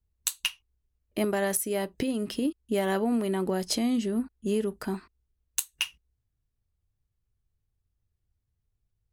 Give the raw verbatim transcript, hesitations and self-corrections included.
Embarasi ya pinki yaraba omu mwina gwa kyenju yiruka.